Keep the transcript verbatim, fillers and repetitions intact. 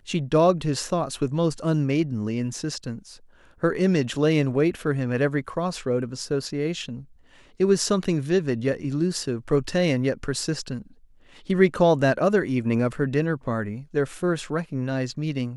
She dogged his thoughts with most unmaidenly insistence. Her image lay in wait for him at every crossroad of association. It was something vivid yet elusive, protean yet persistent. He recalled that other evening of her dinner party, their first recognized meeting.